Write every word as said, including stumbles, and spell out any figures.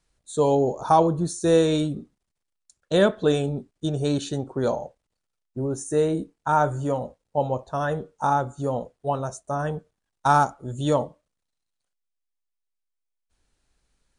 So how would you say airplane in Haitian Creole? You will say avion. One more time, avion. One last time, avion.